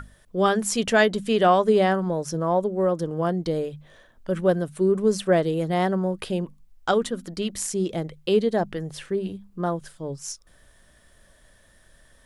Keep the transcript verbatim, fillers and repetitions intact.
Once he tried to feed all the animals in all the world in one day, but when the food was ready, an animal came out of the deep sea and ate it up in three mouthfuls.